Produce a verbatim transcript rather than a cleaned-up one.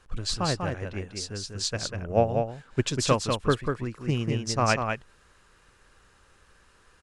put aside that idea, says the satin wall, which itself is perfectly clean inside.